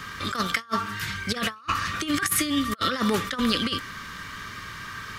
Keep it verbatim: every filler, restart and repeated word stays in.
vẫn còn cao. Do đó, tiêm vaccine vẫn là một trong những biện